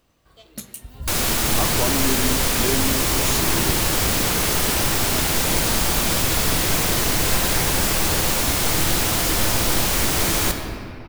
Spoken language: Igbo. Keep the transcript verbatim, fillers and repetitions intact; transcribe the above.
akwa mmiri n'elu osimiri.